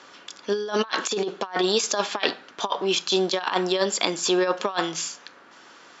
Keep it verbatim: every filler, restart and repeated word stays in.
Lemak cili padi, stir fried pork with ginger onions and cereal prawns.